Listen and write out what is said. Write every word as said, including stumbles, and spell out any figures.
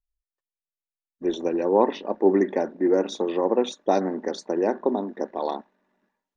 Des de llavors ha publicat diverses obres tant en castellà com en català.